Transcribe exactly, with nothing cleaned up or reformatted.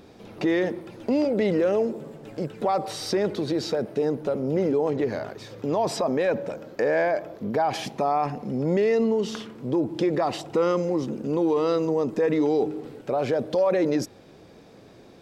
que um bilhão e quatrocentos e setenta milhões de reais. Nossa meta é gastar menos do que gastamos no ano anterior. Trajetória inicial.